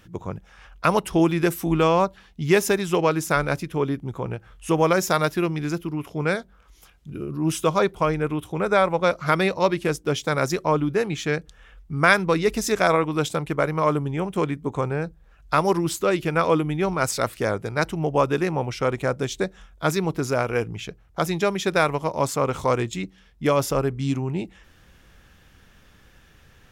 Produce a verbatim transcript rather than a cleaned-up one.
بکنه. اما تولید فولاد یه سری زباله صنعتی تولید میکنه، زباله‌های صنعتی رو میریزه تو رودخونه، روستاهای پایین رودخونه در واقع همه آبی که داشتن از این آلوده میشه. من با یه کسی قرار گذاشتم که برای من آلومینیوم تولید بکنه، اما روستایی که نه آلومینیوم مصرف کرده نه تو مبادله ما مشارکت داشته از این متضرر میشه. پس اینجا میشه در واقع آثار خارجی یا آثار بیرونی.